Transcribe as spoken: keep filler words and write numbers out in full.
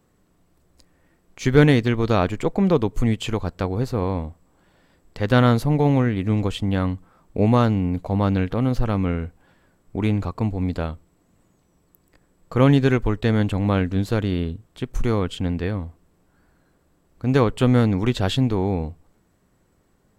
주변의 이들보다 아주 조금 더 높은 위치로 갔다고 해서 대단한 성공을 이룬 것인양 오만 거만을 떠는 사람을 우린 가끔 봅니다. 그런 이들을 볼 때면 정말 눈살이 찌푸려지는데요. 근데 어쩌면 우리 자신도